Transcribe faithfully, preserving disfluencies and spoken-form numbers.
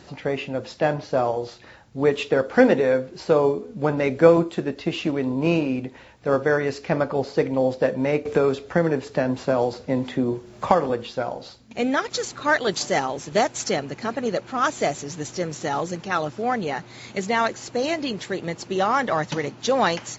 concentration of stem cells, which they're primitive, so when they go to the tissue in need, there are various chemical signals that make those primitive stem cells into cartilage cells. And not just cartilage cells. VetStem, the company that processes the stem cells in California, is now expanding treatments beyond arthritic joints